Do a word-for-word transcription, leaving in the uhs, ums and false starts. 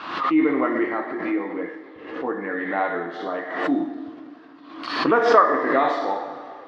even when we have to deal with ordinary matters like food. But let's start with the gospel.